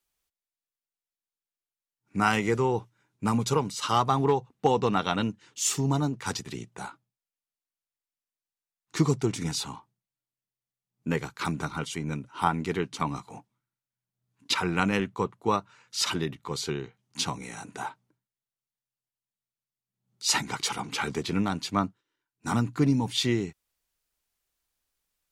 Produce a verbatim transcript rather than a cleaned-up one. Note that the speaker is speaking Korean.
나에게도 나무처럼 사방으로 뻗어나가는 수많은 가지들이 있다. 그것들 중에서 내가 감당할 수 있는 한계를 정하고 잘라낼 것과 살릴 것을 정해야 한다. 생각처럼 잘 되지는 않지만 나는 끊임없이